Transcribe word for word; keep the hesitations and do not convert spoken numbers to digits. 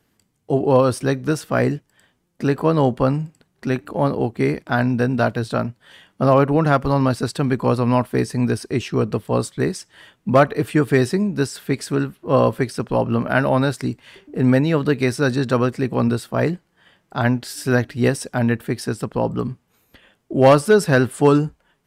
uh, select this file, click on open, click on OK, and then that is done. Now it won't happen on my system because I'm not facing this issue at the first place, but if you're facing this, fix will uh, fix the problem. And honestly, in many of the cases, I just double click on this file and select yes, and it fixes the problem. Was this helpful?